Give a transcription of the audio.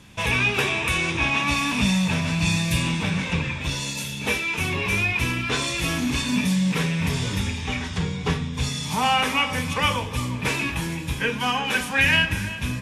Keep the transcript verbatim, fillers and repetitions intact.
Hard luck and trouble is my only friend.